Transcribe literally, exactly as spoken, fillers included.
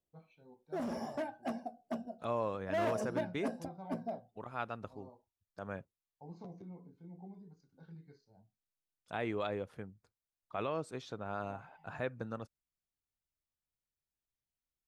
وحشه وبتاع، فراح قعد عند اخوه. اه يعني هو ساب البيت وانا طبعا وراح قعد عند اخوه. اه. تمام. هو بص، هو فيلم الفيلم كوميدي بس في الاخر ليه قصه يعني. ايوه ايوه فهمت. خلاص ايش انا احب ان انا